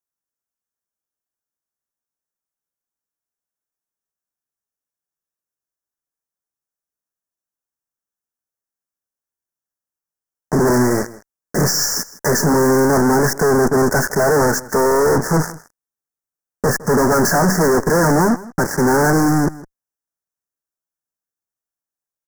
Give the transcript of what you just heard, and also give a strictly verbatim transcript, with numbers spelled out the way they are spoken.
Es, es muy normal esto de las ventas, claro, esto uf, es puro cansancio, yo creo, ¿no? Al final